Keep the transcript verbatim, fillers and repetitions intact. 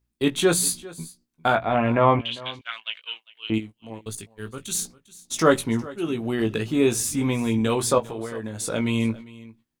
It just, I, I don't know, I'm just gonna sound like overly moralistic here, but just strikes me really weird that he has seemingly no self awareness. I mean,